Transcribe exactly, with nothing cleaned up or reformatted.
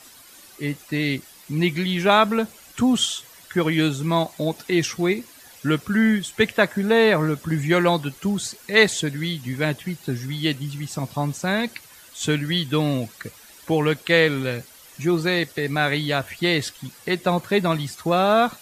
été négligeables. Tous, curieusement, ont échoué. Le plus spectaculaire, le plus violent de tous est celui du vingt-huit juillet mille huit cent trente-cinq, celui donc pour lequel Giuseppe Maria Fieschi est entré dans l'histoire